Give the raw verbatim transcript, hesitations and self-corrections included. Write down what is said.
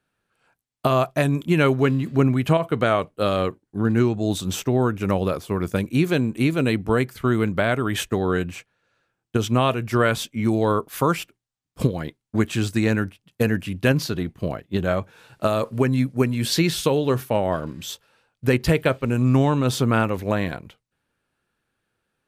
Uh, and, you know, when when we talk about uh, renewables and storage and all that sort of thing, even even a breakthrough in battery storage does not address your first point, which is the energy energy density point. You know, uh, when you when you see solar farms, they take up an enormous amount of land.